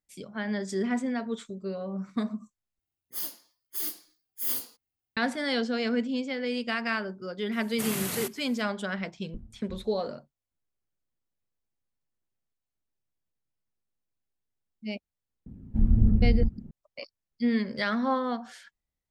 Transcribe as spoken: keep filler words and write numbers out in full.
喜欢的，只是他现在不出歌了。然后现在有时候也会听一些 Lady Gaga 的歌，就是他最近最最近这张专还挺挺不错的。对对对，嗯，然后